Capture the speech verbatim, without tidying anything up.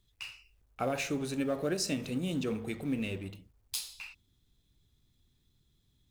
Abashuubuzi nibakora sente nyingi omu kwikumi n'ebiri.